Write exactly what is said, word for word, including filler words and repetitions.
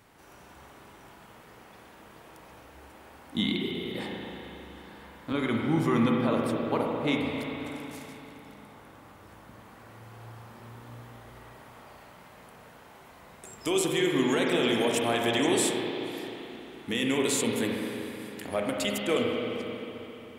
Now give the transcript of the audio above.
Yeah. And look at him hoovering the pellets. What a pig. Those of you who regularly watch my videos may notice something. I've had my teeth done.